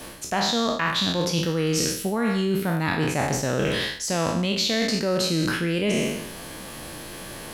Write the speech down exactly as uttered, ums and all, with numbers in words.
special actionable takeaways for you from that week's episode. So make sure to go to creative